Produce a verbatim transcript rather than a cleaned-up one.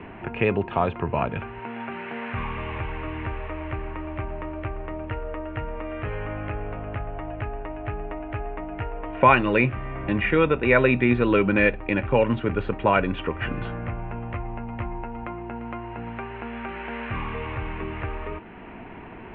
the cable ties provided. Finally, ensure that the L E Ds illuminate in accordance with the supplied instructions.